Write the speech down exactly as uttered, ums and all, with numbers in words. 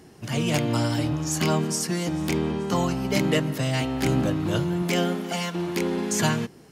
Thấy em mà anh sao xuyên, tối đến đêm về anh cứ ngẩn ngơ nhớ em. Sáng